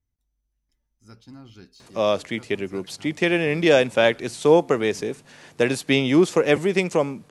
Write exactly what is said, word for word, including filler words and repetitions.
Uh, street theater groups. Street theater in India, in fact, is so pervasive that it's being used for everything from